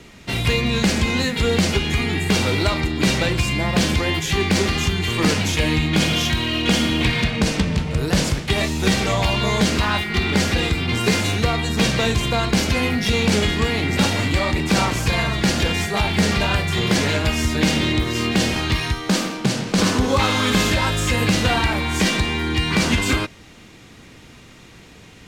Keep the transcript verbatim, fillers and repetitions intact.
Fingers delivered the proof of a love with base, not a friendship but truth for a change. Let's forget the normal pattern of things. This love isn't based on exchanging of rings. Not when your guitar sounds just like a nightingale sings. Oh, I wish I'd said that.